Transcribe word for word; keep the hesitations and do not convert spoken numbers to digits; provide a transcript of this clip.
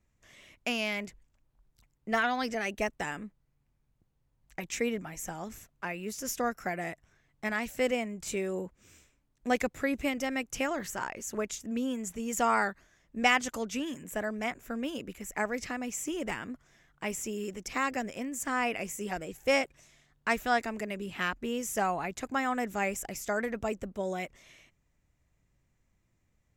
And not only did I get them, I treated myself, I used the store credit, and I fit into like a pre-pandemic tailor size, which means these are magical jeans that are meant for me, because every time I see them, I see the tag on the inside, I see how they fit, I feel like I'm going to be happy. So I took my own advice, I started to bite the bullet,